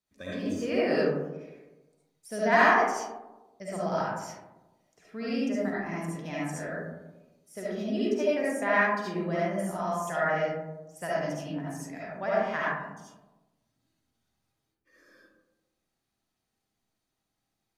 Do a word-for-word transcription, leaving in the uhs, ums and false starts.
Thank you. Me too. So that is a lot. Three different kinds of cancer. So can you take us back to when this all started seventeen months ago? What happened?